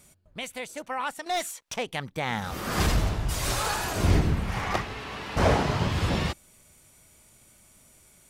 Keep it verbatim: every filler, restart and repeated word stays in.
Mister Super Awesomeness, take him down.